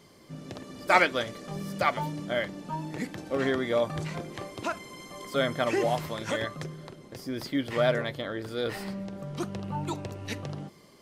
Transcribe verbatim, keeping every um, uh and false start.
Stop it, Link. Stop it. Alright. Over here we go. Sorry, I'm kind of waffling here. I see this huge ladder and I can't resist.